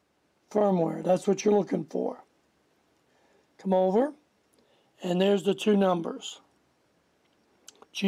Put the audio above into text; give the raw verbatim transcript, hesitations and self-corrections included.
firmware. That's what you're looking for. Come over, and there's the two numbers.